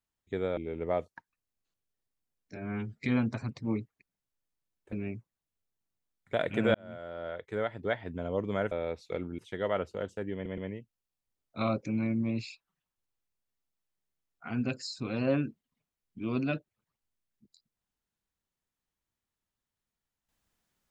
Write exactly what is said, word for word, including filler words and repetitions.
كده اللي بعده. تمام كده انت خدت بوينت. تمام. لا كده اه, كده واحد واحد، ما انا برضو ما عرفت السؤال، مش هجاوب على سؤال ساديو ماني ماني ماني. آه تمام ماشي. عندك سؤال بيقول لك